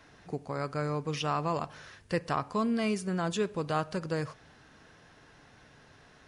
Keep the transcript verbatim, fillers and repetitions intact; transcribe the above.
koja ga je obožavala, te tako ne iznenađuje podatak da je